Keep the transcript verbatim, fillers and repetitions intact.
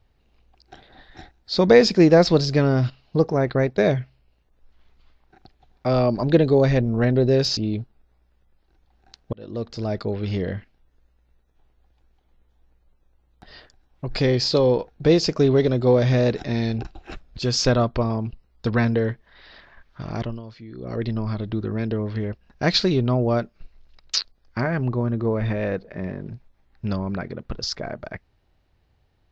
So basically that's what it's gonna look like right there. Um, I'm gonna go ahead and render this, see what it looked like over here. Okay, so basically we're gonna go ahead and just set up um, the render. uh, I don't know if you already know how to do the render over here. Actually, you know what, I am going to go ahead and no, I'm not gonna put a sky back.